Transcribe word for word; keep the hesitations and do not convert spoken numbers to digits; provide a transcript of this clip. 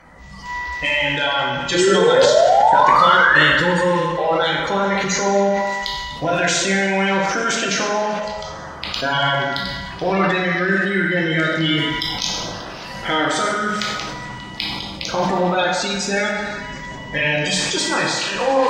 And um, just real nice. Got the, climate, the dual automatic climate control, leather steering wheel, cruise control, um, auto dimming rear view. Again, you got the power sunroof, comfortable back seats there, and just just nice.